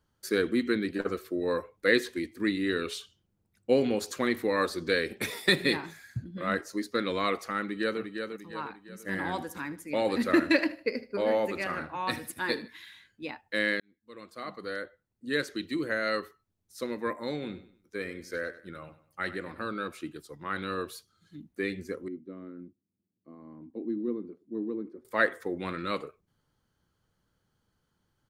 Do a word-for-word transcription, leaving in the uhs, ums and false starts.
said, we've been together for basically three years, almost twenty-four hours a day. Yeah. Mm-hmm. Right. So we spend a lot of time together, together, That's together, together. Spend all the time together. All the time. all the time. All the time. Yeah. And, but on top of that, yes, we do have some of our own things that, you know, I get on her nerves, she gets on my nerves, mm-hmm. things that we've done. Um, but we willing to, we're willing to fight for one another.